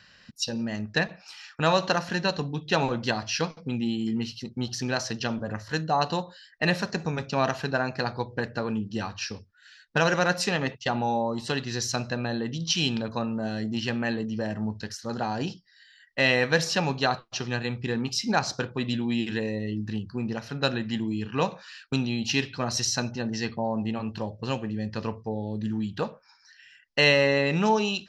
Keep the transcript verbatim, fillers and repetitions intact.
inizialmente. Una volta raffreddato buttiamo il ghiaccio, quindi il mix- mixing glass è già ben raffreddato, e nel frattempo mettiamo a raffreddare anche la coppetta con il ghiaccio. Per la preparazione mettiamo i soliti sessanta millilitri di gin con eh, i dieci millilitri di vermouth extra dry e versiamo ghiaccio fino a riempire il mixing glass per poi diluire il drink, quindi raffreddarlo e diluirlo, quindi circa una sessantina di secondi, non troppo, sennò poi diventa troppo diluito. E noi